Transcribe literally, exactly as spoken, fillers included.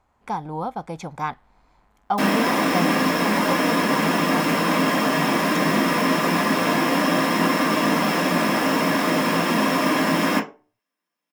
cả lúa và cây trồng cạn. Ông